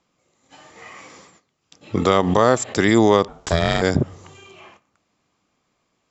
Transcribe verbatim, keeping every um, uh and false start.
добавь три латте